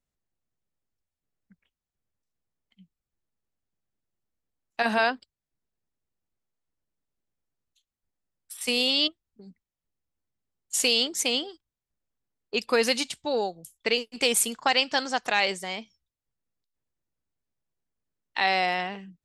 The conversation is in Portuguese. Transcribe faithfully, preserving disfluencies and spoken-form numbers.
Aham. Sim, sim, sim. E coisa de tipo trinta e cinco, quarenta anos atrás, né? É.